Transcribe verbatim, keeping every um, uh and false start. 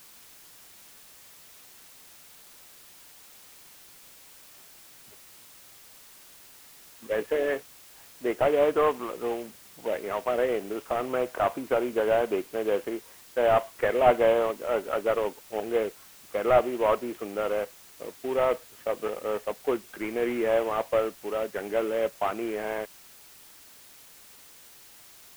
वैसे देखा जाए तो यहाँ पर है हिंदुस्तान में काफी सारी जगह है देखने जैसी। चाहे आप केरला गए अगर होंगे, केरला भी बहुत ही सुंदर है, पूरा सब सब कुछ ग्रीनरी है वहाँ पर, पूरा जंगल है, पानी है।